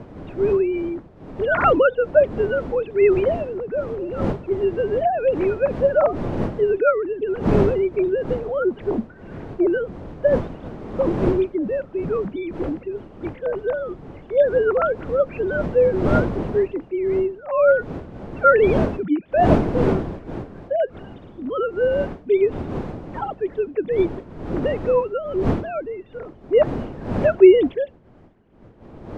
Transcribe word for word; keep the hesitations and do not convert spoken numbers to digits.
It's really... You know how much effect does this voice really have in the government? You know, it just doesn't have any effect at all. And the government is going to do anything that they want to. You know, that's something we can definitely go deep into. Because, um, yeah, there's a lot of corruption out there, and a lot of conspiracy theories are turning out to be facts. That's one of the biggest topics of debate that goes on nowadays. So, yeah, definitely interesting.